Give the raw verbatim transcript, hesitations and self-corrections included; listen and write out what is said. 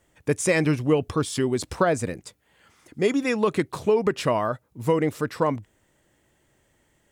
that Sanders will pursue as president. Maybe they look at Klobuchar voting for Trump.